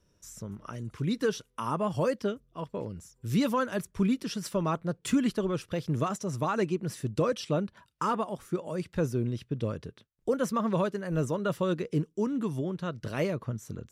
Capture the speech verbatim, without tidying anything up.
Zum einen politisch, aber heute auch bei uns. Wir wollen als politisches Format natürlich darüber sprechen, was das Wahlergebnis für Deutschland, aber auch für euch persönlich bedeutet. Und das machen wir heute in einer Sonderfolge in ungewohnter Dreierkonstellation.